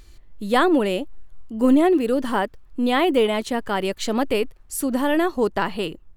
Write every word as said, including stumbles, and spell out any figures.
यामुळे गुन्ह्यांविरोधात न्याय देण्याच्या कार्यक्षमतेत सुधारणा होत आहे.